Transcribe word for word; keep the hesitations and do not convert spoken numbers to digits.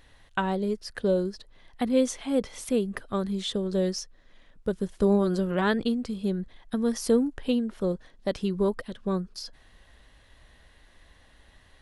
eyelids closed, and his head sank on his shoulders. But the thorns ran into him and were so painful that he woke at once.